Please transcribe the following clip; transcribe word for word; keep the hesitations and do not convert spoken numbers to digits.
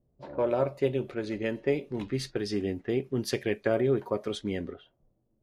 La escolar tiene un presidente, un vicepresidente, un secretario y cuatro miembros.